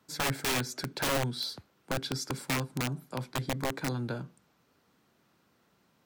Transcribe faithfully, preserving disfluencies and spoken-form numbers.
refers to Tammuz, which is the fourth month of the Hebrew calendar.